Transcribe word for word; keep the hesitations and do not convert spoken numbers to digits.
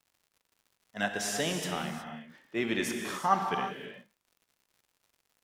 And at the same time, David is confident